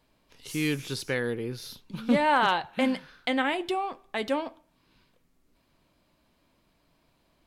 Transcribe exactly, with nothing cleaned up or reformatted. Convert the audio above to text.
Huge disparities. Yeah, and and I don't I don't